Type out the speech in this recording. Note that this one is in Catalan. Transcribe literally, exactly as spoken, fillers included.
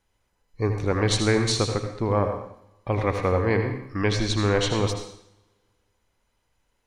Entre més lent s'efectua el refredament, més disminueixen les temperatures.